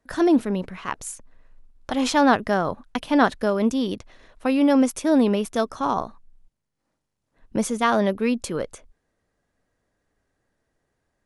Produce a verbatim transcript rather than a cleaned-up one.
coming for me perhaps. But I shall not go, I cannot go indeed, for you know Miss Tilney may still call." Missus Allen agreed to it.